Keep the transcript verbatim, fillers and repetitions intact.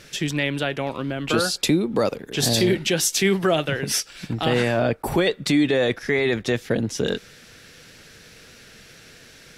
whose names I don't remember. Just two brothers. Just two, just two brothers. They uh, uh, quit due to creative differences.